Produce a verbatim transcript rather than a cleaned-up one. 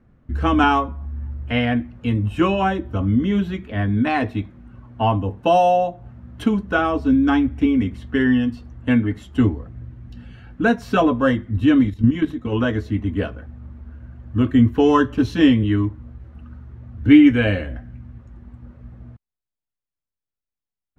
come out and enjoy the music and magic on the Fall two thousand nineteen Experience Hendrix Tour. Let's celebrate Jimmy's musical legacy together. Looking forward to seeing you. Be there.